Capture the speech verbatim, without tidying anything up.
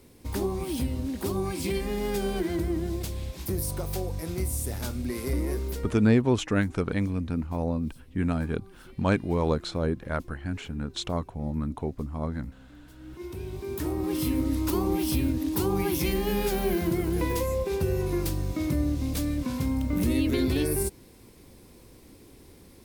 God jul, god jul. Du ska få en nissehemlighet. But the naval strength of England and Holland united might well excite apprehension at Stockholm and Copenhagen. God jul, god jul, god jul. Vi vill